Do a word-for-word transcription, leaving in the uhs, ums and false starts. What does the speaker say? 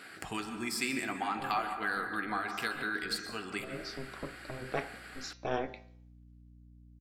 supposedly seen in a montage where Rooney Mara's character is supposedly... Okay, so put the back, it's back.